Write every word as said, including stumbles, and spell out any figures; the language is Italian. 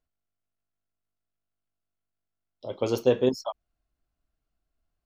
A cosa stai pensando?